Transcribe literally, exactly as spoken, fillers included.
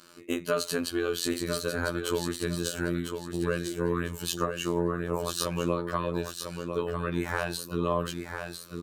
It does tend to be those cities that have a tourist industry already, or an infrastructure already, or somewhere like Cardiff that already has the large